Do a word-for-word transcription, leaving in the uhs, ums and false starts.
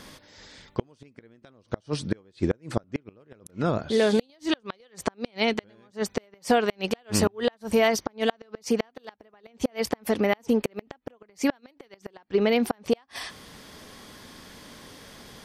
¿Cómo se incrementan los casos de obesidad infantil, Gloria López Navas? Los niños y los mayores también, ¿eh? Tenemos eh. este desorden. Y claro, mm. según la Sociedad Española de Obesidad, la prevalencia de esta enfermedad se incrementa progresivamente desde la primera infancia